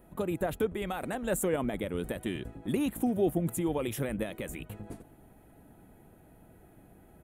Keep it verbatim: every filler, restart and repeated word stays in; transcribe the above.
A karítás többé már nem lesz olyan megerőltető. Légfúvó funkcióval is rendelkezik.